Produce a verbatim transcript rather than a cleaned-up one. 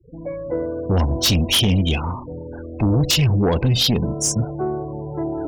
望尽天涯，不见我的影子。